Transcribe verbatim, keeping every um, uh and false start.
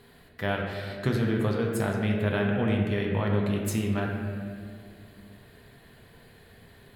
Közülük az ötszáz méteren olimpiai bajnoki címet.